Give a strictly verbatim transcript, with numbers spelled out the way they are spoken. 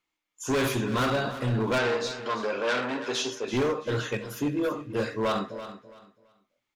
Fue filmada en lugares donde realmente sucedió el genocidio de Ruanda.